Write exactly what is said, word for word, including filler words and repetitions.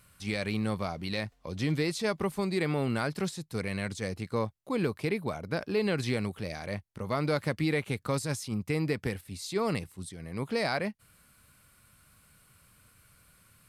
energia rinnovabile. Oggi invece approfondiremo un altro settore energetico, quello che riguarda l'energia nucleare, provando a capire che cosa si intende per fissione e fusione nucleare,